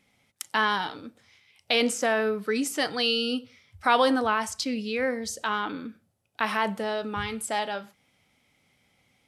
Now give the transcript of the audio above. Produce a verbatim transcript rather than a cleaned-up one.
Um, and so recently, probably in the last two years, um, I had the mindset of